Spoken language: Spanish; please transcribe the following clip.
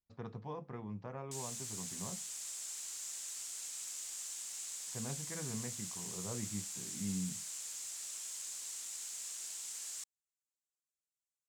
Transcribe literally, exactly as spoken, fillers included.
Pero te puedo preguntar algo antes de continuar. Se me hace que eres de México, ¿verdad? Dijiste. Y